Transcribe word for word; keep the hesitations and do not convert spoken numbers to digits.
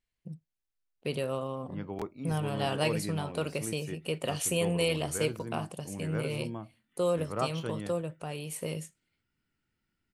Pero Njegovo no, no, la izvorno verdad que es un originalnoj autor que sí, slici sí, que našeg dobrog trasciende las épocas, trasciende univerzuma, todos i los tiempos, vraćanje todos los países.